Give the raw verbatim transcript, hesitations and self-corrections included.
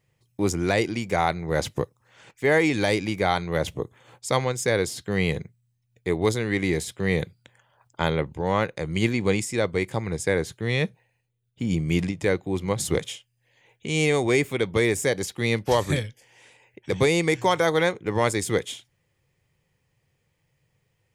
was lightly guarding Westbrook. Very lightly guarding Westbrook. Someone said a screen. It wasn't really a screen. And LeBron, immediately when he see that boy coming to set a screen, he immediately tell Kuzma, switch. He ain't even wait for the boy to set the screen properly. The boy ain't make contact with him, LeBron say switch.